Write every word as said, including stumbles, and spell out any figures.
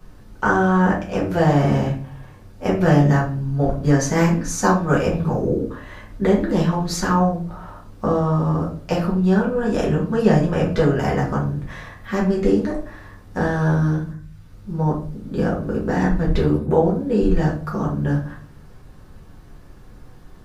À, em về em về là một giờ sáng, xong rồi em ngủ. Đến ngày hôm sau uh, em không nhớ lúc đó dậy lúc mấy giờ, nhưng mà em trừ lại là còn hai mươi tiếng á. Uh, một giờ mười ba mà trừ bốn đi là còn uh,